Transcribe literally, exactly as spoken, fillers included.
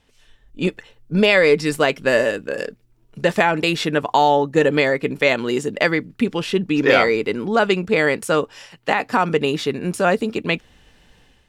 you, marriage is like the the the foundation of all good American families, and every people should be married yeah. and loving parents. So that combination, and so I think it makes